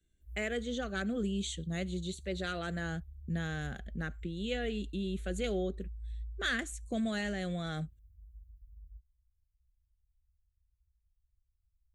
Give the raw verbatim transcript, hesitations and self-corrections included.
era de jogar no lixo, né? De despejar lá na, na, na pia e, e fazer outro. Mas, como ela é uma